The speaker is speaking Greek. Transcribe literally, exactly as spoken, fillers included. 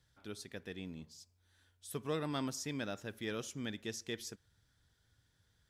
Πέτρος Εκατερίνης. Στο πρόγραμμά μας σήμερα θα αφιερώσουμε μερικές σκέψεις